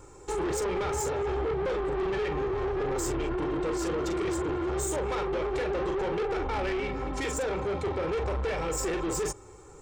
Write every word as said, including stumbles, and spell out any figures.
Distribuição em massa, o Banco do Milênio, o nascimento do terceiro anticristo, somado à queda do cometa Halley, fizeram com que o planeta Terra se reduzisse